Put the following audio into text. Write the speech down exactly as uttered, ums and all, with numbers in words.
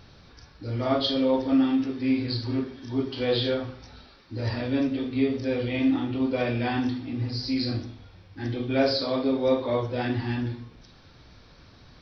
The Lord shall open unto thee his good, good treasure, the heaven to give the rain unto thy land in his season, and to bless all the work of thine hand.